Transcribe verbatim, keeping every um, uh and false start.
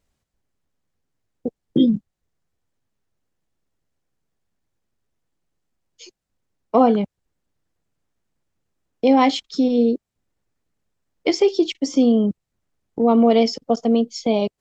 Olha, eu acho que. Eu sei que, tipo assim, o amor é supostamente cego,